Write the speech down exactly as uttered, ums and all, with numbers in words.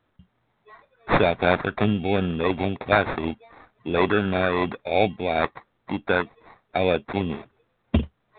South African-born Megan Classy later married all-black Peter Alatini.